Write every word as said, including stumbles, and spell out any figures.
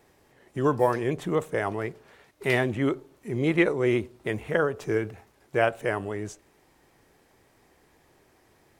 You were born into a family, and you immediately inherited that family's